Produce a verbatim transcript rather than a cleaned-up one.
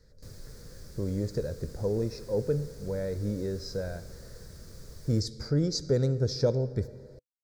who used it at the Polish Open, where he is uh, he's pre-spinning the shuttle before